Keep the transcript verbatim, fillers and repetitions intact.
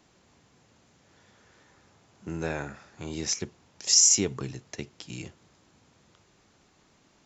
да если б все были такие